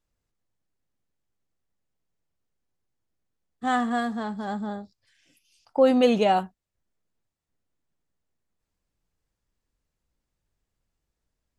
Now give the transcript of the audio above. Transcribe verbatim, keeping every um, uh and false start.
हाँ हाँ हाँ हाँ हाँ। कोई मिल गया।